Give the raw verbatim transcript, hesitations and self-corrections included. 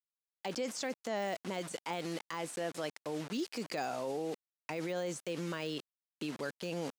I did start the meds, and as of like a week ago, I realized they might be working